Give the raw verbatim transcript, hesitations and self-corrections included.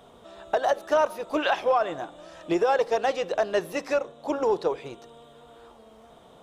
الأذكار في كل أحوالنا، لذلك نجد أن الذكر كله توحيد.